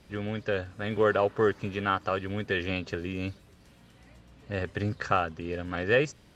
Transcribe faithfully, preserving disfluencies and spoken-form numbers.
De muita... Vai engordar o porquinho de Natal de muita gente ali, hein? É brincadeira, mas é isso.